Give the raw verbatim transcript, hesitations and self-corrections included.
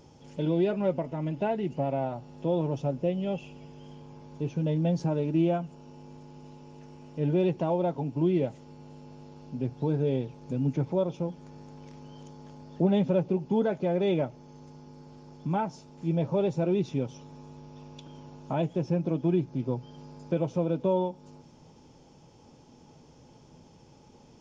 El gobierno departamental y para todos los salteños es una inmensa alegría el ver esta obra concluida después de, de mucho esfuerzo, una infraestructura que agrega más y mejores servicios a este centro turístico, pero sobre todo